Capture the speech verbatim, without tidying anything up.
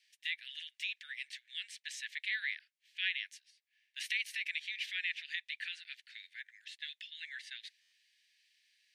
dig a little deeper into one specific area, finances. The state's taken a huge financial hit because of COVID, and we're still pulling ourselves...